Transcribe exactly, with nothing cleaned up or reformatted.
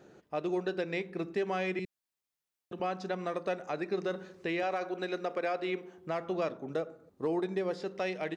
അതുകൊണ്ട് തന്നെ കൃത്യമായ രീതിയിൽ നിർമ്മാർജ്ജനം നടത്താൻ അധികൃതർ തയ്യാറാകുന്നില്ലെന്ന പരാതിയും നാട്ടുകാർക്കുണ്ട്. റോഡിന്റെ വശത്തായി അടി